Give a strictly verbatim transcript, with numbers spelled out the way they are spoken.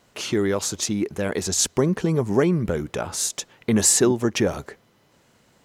Curiosity, there is a sprinkling of rainbow dust in a silver jug.